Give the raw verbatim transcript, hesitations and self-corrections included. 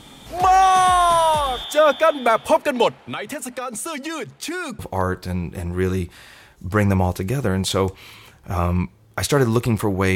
มาเจอกันแบบพบกันหมดในเทศกาลเสื้อยืดชื่อ art and and really bring them all together and so um, I started looking for ways